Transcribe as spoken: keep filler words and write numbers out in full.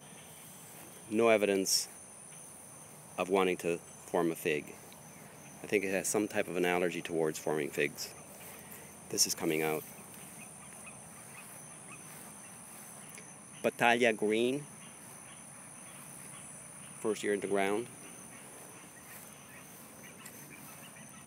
no evidence of wanting to form a fig. I think it has some type of an allergy towards forming figs. This is coming out. Battaglia green, first year in the ground.